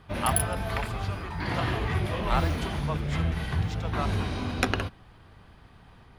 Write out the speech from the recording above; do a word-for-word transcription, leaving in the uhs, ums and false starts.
আপনার কফি শপের আরেকজন কফি শপের প্রতিষ্ঠাতা